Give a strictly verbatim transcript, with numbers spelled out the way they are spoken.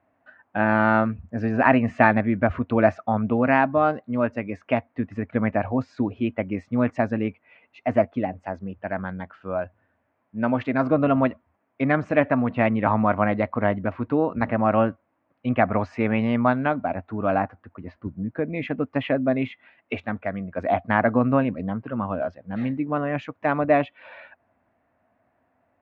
Ez az Arinsal nevű befutó lesz Andorrában, nyolc egész kettő kilométer hosszú, hét egész nyolc százalék és ezerkilencszáz méterre mennek föl. Na most én azt gondolom, hogy én nem szeretem, hogyha ennyire hamar van egy ekkora egy befutó, nekem arról inkább rossz élményeim vannak, bár a túról láthattuk, hogy ez tud működni is adott esetben is, és nem kell mindig az Etnára gondolni, vagy nem tudom, ahol azért nem mindig van olyan sok támadás.